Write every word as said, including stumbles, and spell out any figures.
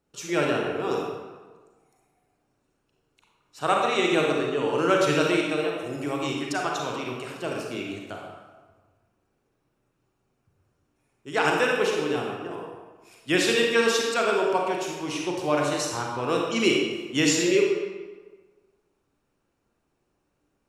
중요하냐면 사람들이 얘기하거든요. 어느 날 제자들이 있다 그냥 공교하게 얘기를 짜맞춰가지고 이렇게 하자 그래서 얘기했다. 이게 안 되는 것이 뭐냐면요. 예수님께서 십자가에 못 박혀 죽으시고 부활하신 사건은 이미 예수님이